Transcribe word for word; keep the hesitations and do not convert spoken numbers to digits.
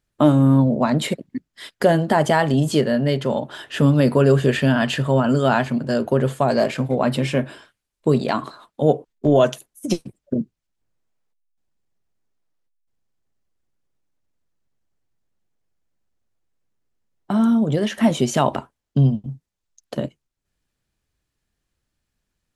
嗯，完全跟大家理解的那种什么美国留学生啊，吃喝玩乐啊什么的，过着富二代的生活，完全是不一样。我我自己，啊，我觉得是看学校吧。嗯，对。